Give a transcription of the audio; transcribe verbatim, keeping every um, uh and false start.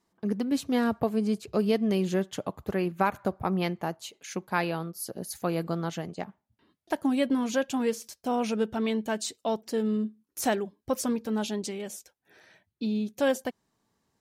Gdybyś miała powiedzieć o jednej rzeczy, o której warto pamiętać, szukając swojego narzędzia? Taką jedną rzeczą jest to, żeby pamiętać o tym celu, po co mi to narzędzie jest. I to jest tak